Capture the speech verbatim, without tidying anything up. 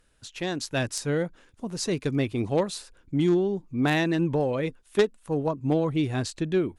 Chance that, sir, for the sake of making horse, mule, man, and boy fit for what more he has to do.